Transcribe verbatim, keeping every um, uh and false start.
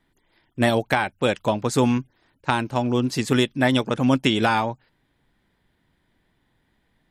ในโอกาสเปิดกองประชุมท่านทองลุนศรีสุฤทธิ์นายกรัฐมนตรีลาว